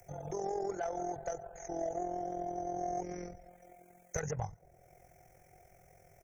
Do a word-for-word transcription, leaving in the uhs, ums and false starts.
वद्दू लौ तकफुरून। तर्जुमा।